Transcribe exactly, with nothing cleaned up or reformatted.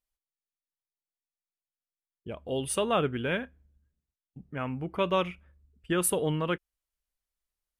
Ya olsalar bile yani bu kadar piyasa onlara